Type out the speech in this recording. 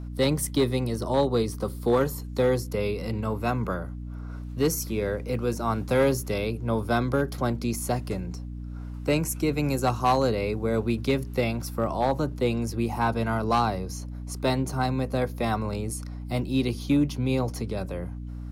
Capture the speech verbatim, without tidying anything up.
Thanksgiving is always the fourth Thursday in November. This year, it was on Thursday, November twenty-second. Thanksgiving is a holiday where we give thanks for all the things we have in our lives, spend time with our families, and eat a huge meal together.